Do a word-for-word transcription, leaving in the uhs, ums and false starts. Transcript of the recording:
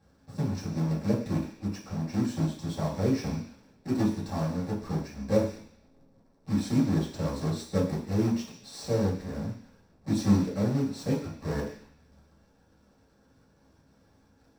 Things should be neglected which conduces to salvation. It is the time of approaching death. Eusebius tells us that the aged Serapion received only sacred bread.